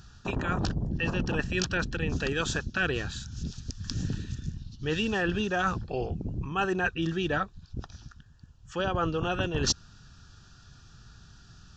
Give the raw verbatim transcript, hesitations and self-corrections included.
es de trescientas treinta y dos hectáreas. Medina Elvira o Madinat Elvira fue abandonada en el